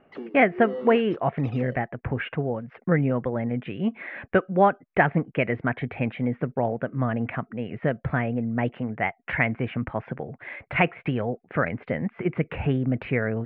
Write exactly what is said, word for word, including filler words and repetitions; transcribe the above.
Yeah, so we often hear about the push towards renewable energy, but what doesn't get as much attention is the role that mining companies are playing in making that transition possible. Take steel, for instance. It's a key material